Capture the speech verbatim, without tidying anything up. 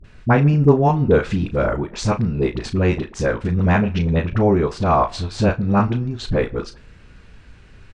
I mean the wander fever which suddenly displayed itself in the managing and editorial staffs of certain London newspapers.